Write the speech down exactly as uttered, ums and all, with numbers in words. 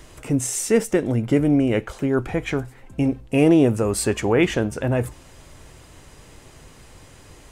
consistently given me a clear picture in any of those situations, and I've